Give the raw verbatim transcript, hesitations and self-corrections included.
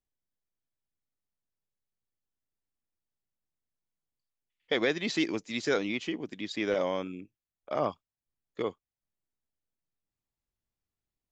Hey, where did you see it? Was did you see that on YouTube or did you see that on? Oh, cool.